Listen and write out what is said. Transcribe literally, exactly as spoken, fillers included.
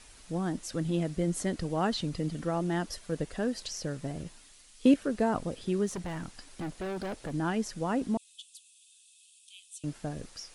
Once, when he had been sent to Washington to draw maps for the Coast Survey, he forgot what he was about and filled up the nice white margins with dancing folks.